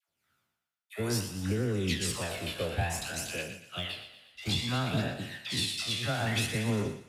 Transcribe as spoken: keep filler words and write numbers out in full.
It was literally just like she felt past and said, like, she's not, she's, she's not understanding